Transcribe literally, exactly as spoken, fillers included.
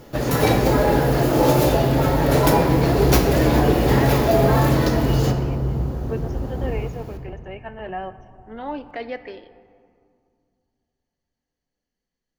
Pues no se trata de eso, porque lo estoy dejando de lado. No, y cállate.